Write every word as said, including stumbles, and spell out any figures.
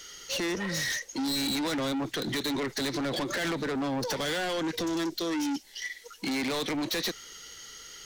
Y, y bueno, hemos, yo tengo el teléfono de Juan Carlos, pero no está apagado en estos momentos, y, y los otros muchachos